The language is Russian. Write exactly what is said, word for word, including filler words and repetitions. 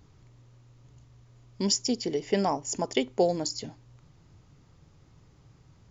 мстители финал смотреть полностью